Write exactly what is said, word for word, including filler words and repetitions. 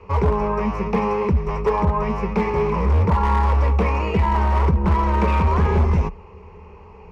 Born to be, born to be wild and free.